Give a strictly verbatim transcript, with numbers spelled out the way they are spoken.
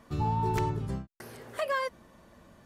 Hi guys!